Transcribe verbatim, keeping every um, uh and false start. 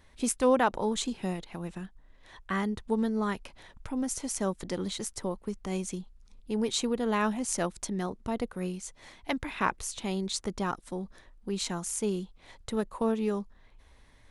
She stored up all she heard, however, and, woman-like, promised herself a delicious talk with Daisy, in which she would allow herself to melt by degrees, and perhaps change the doubtful "we shall see" to a cordial